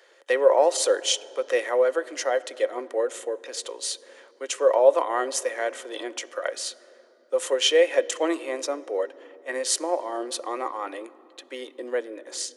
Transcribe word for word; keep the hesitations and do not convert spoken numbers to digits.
They were all searched, but they however contrived to get on board four pistols, which were all the arms they had for the enterprise. The Forget had twenty hands on board, and his small arms on the awning to be in readiness.